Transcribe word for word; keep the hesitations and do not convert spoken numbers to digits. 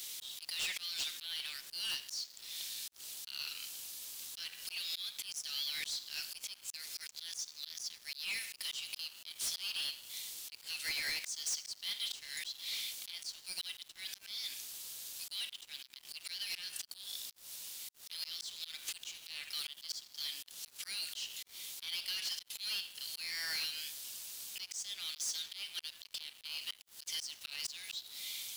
because your dollars are buying our goods. Um, but we don't want these dollars. Uh, we think they're worth less and less every year because you keep inflating to cover your excess expenditures, and so we're going to turn them in. We're going to turn them in. We'd rather have the gold. And we also want to put you back on a disciplined approach. And it got to the point where um, Nixon on Sunday went up to Camp David with his advisors,